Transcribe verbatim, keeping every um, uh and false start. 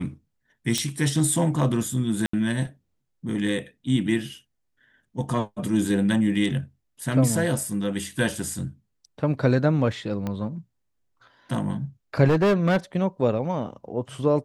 Beşiktaş'ın son kadrosunun üzerine böyle iyi bir o kadro üzerinden yürüyelim. Sen bir Tamam. say aslında Beşiktaşlısın. Tam kaleden başlayalım o zaman. Tamam. Kalede Mert Günok var ama otuz altı